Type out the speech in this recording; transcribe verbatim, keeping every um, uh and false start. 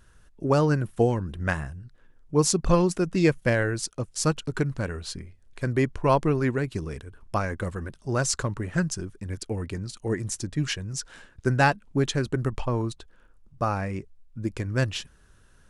well-informed man will suppose that the affairs of such a confederacy can be properly regulated by a government less comprehensive in its organs or institutions than that which has been proposed by the Convention.